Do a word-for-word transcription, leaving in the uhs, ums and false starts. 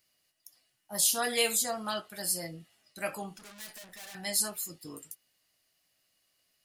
Això alleuja el mal present, però compromet encara més el futur.